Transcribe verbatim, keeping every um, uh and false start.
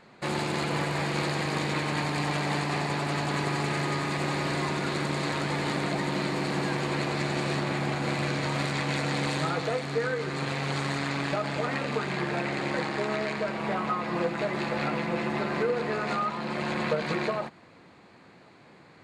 Gary, got a plan for you today. They still ain't got to count on the rotation. I don't know if he's going to do it here or not, but we thought